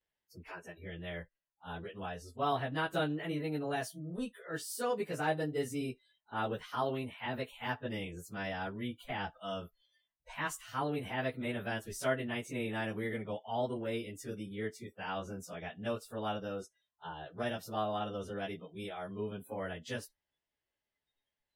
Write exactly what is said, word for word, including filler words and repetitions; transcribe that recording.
some content here and there, uh, written-wise as well. Have not done anything in the last week or so because I've been busy uh, with Halloween Havoc happenings. It's my uh, recap of past Halloween Havoc main events. We started in nineteen eighty-nine, and we were going to go all the way into the year two thousand, so I got notes for a lot of those, uh, write-ups about a lot of those already, but we are moving forward. I just